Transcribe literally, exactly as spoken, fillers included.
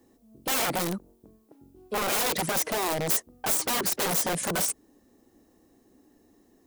Garden. In light of these claims, a spokesperson for the